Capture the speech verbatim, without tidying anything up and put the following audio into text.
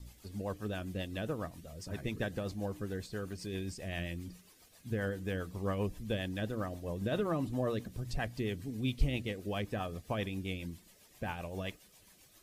does more for them than NetherRealm does. I, I think agree. that does more for their services and their their growth than NetherRealm will. NetherRealm's more like a protective, we can't get wiped out of the fighting game battle. Like,